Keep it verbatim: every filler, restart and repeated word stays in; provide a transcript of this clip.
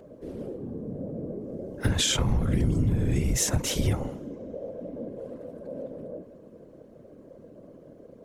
Un champ lumineux et scintillant.